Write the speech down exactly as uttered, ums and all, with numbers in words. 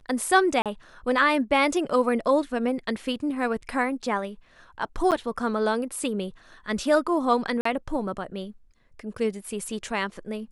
And someday, when I am bending over an old woman and feeding her with currant jelly, a poet will come along and see me, and he'll go home and write a poem about me," concluded Cecy triumphantly.